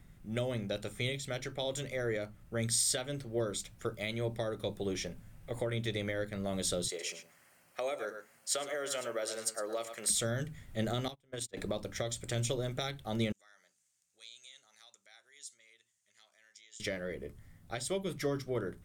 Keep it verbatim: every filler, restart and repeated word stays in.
knowing that the Phoenix metropolitan area ranks seventh worst for annual particle pollution, according to the American Lung Association. However, some Arizona residents are left concerned and unoptimistic about the truck's potential impact on the environment, weighing in on how the battery is made and how energy is generated. I spoke with George Woodard,